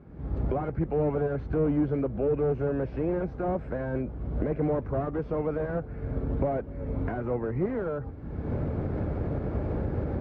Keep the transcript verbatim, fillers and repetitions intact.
A lot of people over there still using the bulldozer machine and stuff and making more progress over there. But as over here,